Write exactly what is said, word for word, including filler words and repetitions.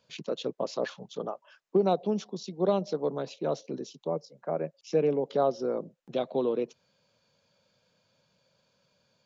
și acel pasaj funcțional. Până atunci, cu siguranță, vor mai fi astfel de situații în care se relochează de acolo rețele.